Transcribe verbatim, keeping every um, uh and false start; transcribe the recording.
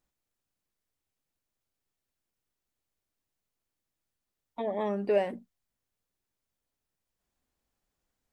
嗯嗯，对。